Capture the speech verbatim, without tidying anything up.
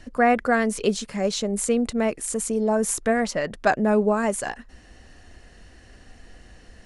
Gradgrind's education seemed to make Sissy low-spirited but no wiser.